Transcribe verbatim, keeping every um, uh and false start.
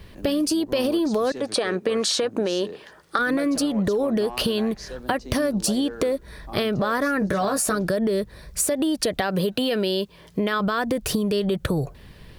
पंहिंजी पहिरीं world championship में आनंद जी डोड खेनि अठ जीत ऐं ॿारहं ड्रॉ सां गॾु सॼी चटाभेटीअ में नाबाद थींदे ॾिठो।